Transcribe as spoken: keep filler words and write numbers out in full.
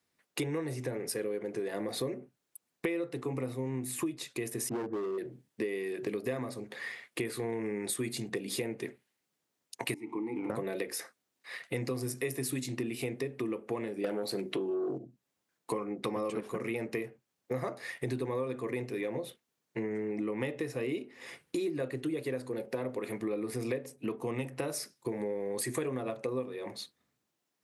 que no necesitan ser obviamente de Amazon, pero te compras un Switch, que este sí es de, de, de los de Amazon, que es un Switch inteligente que se conecta con Alexa. Entonces, este Switch inteligente tú lo pones, digamos, en tu con tomador de corriente. Ajá, en tu tomador de corriente, digamos. Mmm, lo metes ahí y lo que tú ya quieras conectar, por ejemplo, las luces L E D, lo conectas como si fuera un adaptador, digamos.